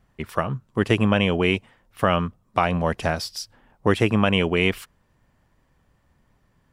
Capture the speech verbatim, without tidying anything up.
from. We're taking money away from buying more tests. We're taking money away from